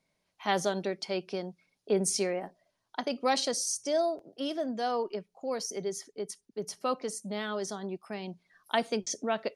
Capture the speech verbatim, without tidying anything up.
has undertaken in Syria. I think Russia still, even though, of course, it is its its focus now is on Ukraine, I think